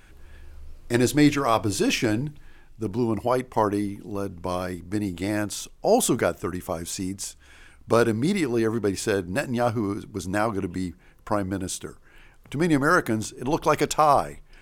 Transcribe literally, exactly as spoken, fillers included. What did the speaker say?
And as major opposition, the Blue and White Party, led by Benny Gantz, also got thirty-five seats. But immediately everybody said Netanyahu was now going to be prime minister. To many Americans, it looked like a tie.